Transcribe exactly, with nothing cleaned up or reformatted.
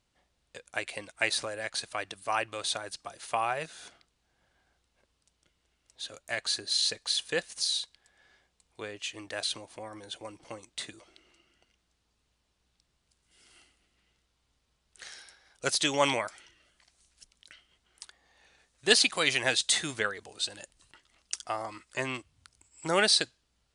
I can isolate x if I divide both sides by five. So x is six fifths, which in decimal form is one point two. Let's do one more. This equation has two variables in it. Um, and notice that